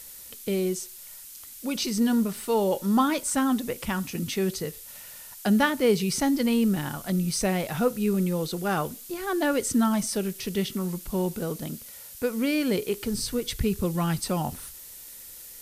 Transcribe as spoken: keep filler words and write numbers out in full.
is, which is number four, might sound a bit counterintuitive. And that is, you send an email and you say, I hope you and yours are well. Yeah, I know it's nice sort of traditional rapport building, but really it can switch people right off.